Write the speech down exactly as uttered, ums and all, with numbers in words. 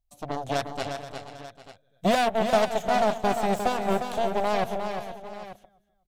sunulacaktır. Diğer bir tartışma noktası ise mülki